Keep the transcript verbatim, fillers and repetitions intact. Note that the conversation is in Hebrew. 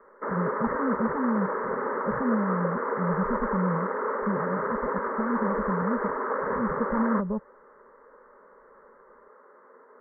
איך אני, איך אני, איך אני מבססת את המילה? כי הרי את עצמם קוראת את המילה, איך אני חושב כמה בבוקר